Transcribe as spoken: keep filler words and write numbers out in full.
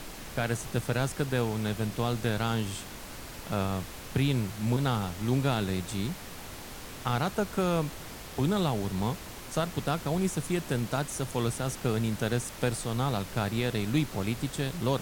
care să te ferească de un eventual deranj uh, prin mâna lungă a legii, arată că, până la urmă, s-ar putea ca unii să fie tentați să folosească în interes personal al carierei lui politice, lor